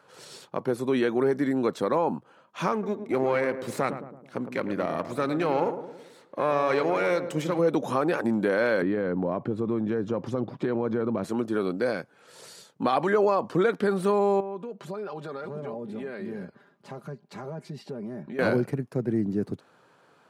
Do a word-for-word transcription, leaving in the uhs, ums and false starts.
앞에서도 예고를 해드린 것처럼 한국 영어의 부산 함께합니다. 부산은요, 아, 영어의 도시라고 해도 과언이 아닌데, 예, 뭐 앞에서도 이제 저 부산국제영화제에도 말씀을 드렸는데, 마블 영화 블랙팬서도 부산이 나오잖아요, 그죠? 나오죠. 예, 예. 자가, 자가치 시장에 예. 마블 캐릭터들이 이제 도...